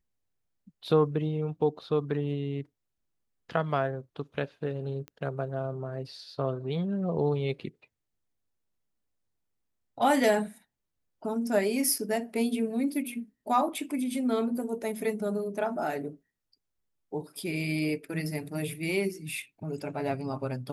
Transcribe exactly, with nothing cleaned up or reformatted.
Sobre um pouco sobre trabalho. Tu prefere trabalhar mais sozinho ou em equipe? Olha, quanto a isso, depende muito de qual tipo de dinâmica eu vou estar enfrentando no trabalho. Porque, por exemplo, às vezes, quando eu trabalhava em laboratório,